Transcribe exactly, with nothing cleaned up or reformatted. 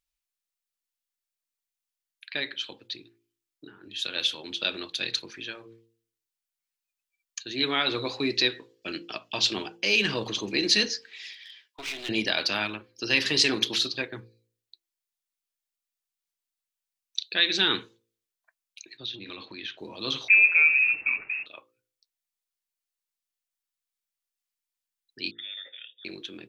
Kijkerschoppen tien. Nou, nu is de rest rond. We hebben nog twee troefjes ook. Dus hier maar, dat is ook een goede tip. Als er nog maar één hoge troef in zit, hoef je hem er niet uit te halen. Dat heeft geen zin om troef te trekken. Kijk eens aan. Dat was in ieder geval een goede score. Dat was een goede. Die, die moeten we mee